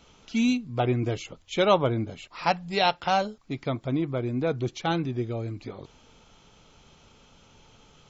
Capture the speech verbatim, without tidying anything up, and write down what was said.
کی برنده شد. چرا برنده شد؟ حداقل یک کمپانی برنده دو چند دیگه امتیاز.